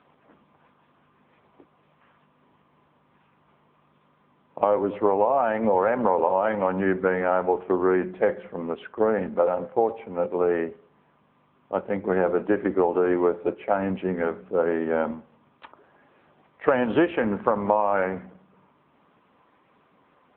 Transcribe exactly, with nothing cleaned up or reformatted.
I was relying, or am relying, on you being able to read text from the screen, but unfortunately I think we have a difficulty with the changing of the um, transition from my